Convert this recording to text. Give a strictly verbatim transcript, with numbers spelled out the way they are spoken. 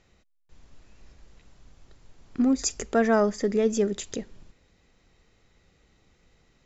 мультики пожалуйста для девочки